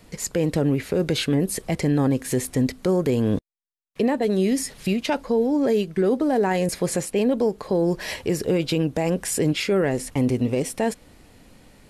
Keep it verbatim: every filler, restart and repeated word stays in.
spent on refurbishments at a non-existent building. In other news, Future Coal, a global alliance for sustainable coal, is urging banks, insurers and investors